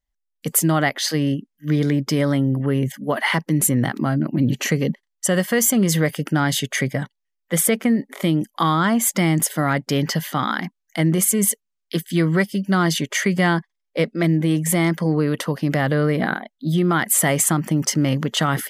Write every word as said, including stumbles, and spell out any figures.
it's not actually really dealing with what happens in that moment when you're triggered. So the first thing is recognize your trigger. The second thing, I, stands for identify. And this is if you recognize your trigger, it, and the example we were talking about earlier, you might say something to me which I